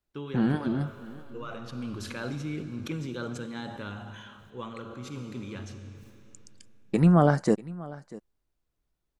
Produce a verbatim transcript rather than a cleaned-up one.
Itu yang Hmm, cuma hmm. keluarin seminggu sekali sih, mungkin sih kalau misalnya ada uang lebih sih mungkin iya sih. Ini malah jadi